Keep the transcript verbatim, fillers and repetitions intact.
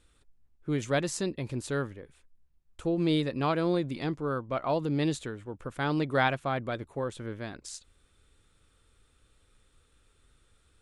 who is reticent and conservative, told me that not only the emperor but all the ministers were profoundly gratified by the course of events.